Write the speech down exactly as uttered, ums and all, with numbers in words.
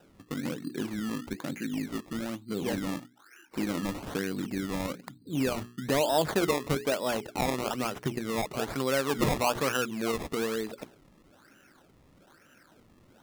As we move to country music, you know, that yeah. we don't, we don't necessarily do that. Yeah. Don't, also don't put that, like, I don't know, I'm not speaking to the wrong person or whatever, but I've also heard more stories